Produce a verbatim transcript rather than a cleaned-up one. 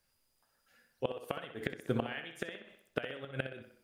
Well, it's funny because the Miami team, they eliminated